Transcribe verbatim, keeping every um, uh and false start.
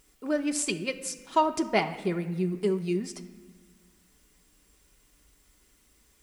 Well, you see, it's hard to bear hearing you ill-used.